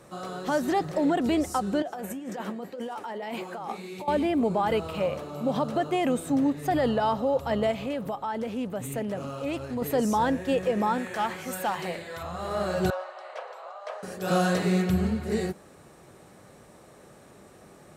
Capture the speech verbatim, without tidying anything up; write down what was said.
हजरत उमर बिन अब्दुल अजीज रहमतुल्लाह अलैह का कौले मुबारक है, मोहब्बत रसूल सल्लल्लाहु अलैहि वआलैहि वसल्लम एक मुसलमान के ईमान का हिस्सा है।